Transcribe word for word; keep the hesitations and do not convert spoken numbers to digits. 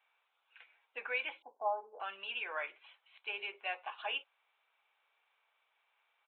The greatest authority on meteorites stated that the height